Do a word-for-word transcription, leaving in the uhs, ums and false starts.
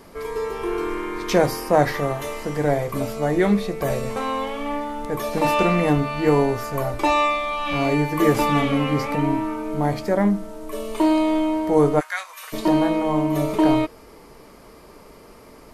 Сейчас Саша сыграет на своем ситаре. Этот инструмент делался известным индийским мастером по заказу профессионального музыканта.